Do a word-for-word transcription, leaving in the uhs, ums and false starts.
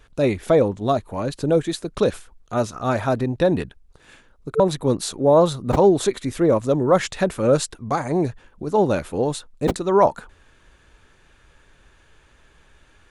They failed likewise to notice the cliff, as I had intended. The consequence was the whole sixty-three of them rushed headfirst, bang, with all their force, into the rock.